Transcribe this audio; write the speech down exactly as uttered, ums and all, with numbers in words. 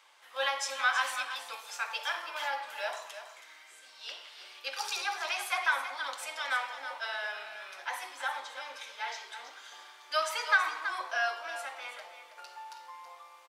relativement assez vite, donc vous sentez un peu la douleur. Et pour finir, vous avez cet embout, donc c'est un embout euh, assez bizarre, on dirait un grillage et tout. Donc cet embout, euh, comment il s'appelle?